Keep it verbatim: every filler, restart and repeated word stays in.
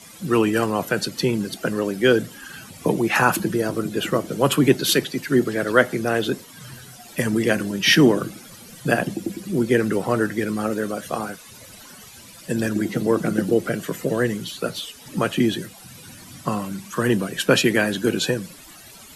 really young offensive team that's been really good, but we have to be able to disrupt them. Once we get to sixty-three, we got to recognize it, and we got to ensure that we get them to one hundred to get them out of there by five. And then we can work on their bullpen for four innings. That's much easier um, for anybody, especially a guy as good as him.